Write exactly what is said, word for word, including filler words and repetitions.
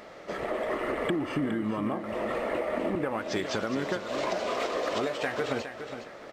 Túl sűrűn vannak. De majd szétszerem őket. A lestán, köszönöm.